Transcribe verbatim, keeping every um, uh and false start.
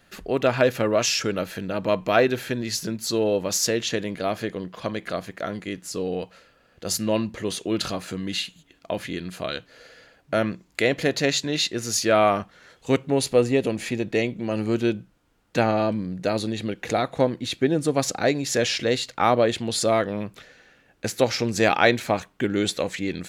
oder Hi-Fi Rush schöner finde, aber beide, finde ich, sind so, was Cell-Shading-Grafik und Comic-Grafik angeht, so das Nonplusultra für mich auf jeden Fall. Ähm, Gameplay-technisch ist es ja rhythmusbasiert und viele denken, man würde da, da so nicht mit klarkommen. Ich bin in sowas eigentlich sehr schlecht, aber ich muss sagen, ist doch schon sehr einfach gelöst auf jeden